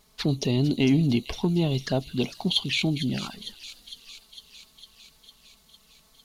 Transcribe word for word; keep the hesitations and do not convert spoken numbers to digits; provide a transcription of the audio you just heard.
fontaine est une des premières étapes de la construction du Mirail.